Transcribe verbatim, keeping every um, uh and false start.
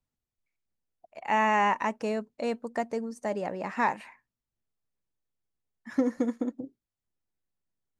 ¿A, a qué época te gustaría viajar?